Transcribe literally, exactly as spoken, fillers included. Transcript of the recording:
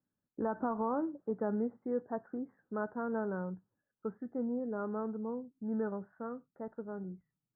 La parole est à Monsieur Patrice Martin-Lalande, pour soutenir l'amendement numéro cent quatre-vingt-dix.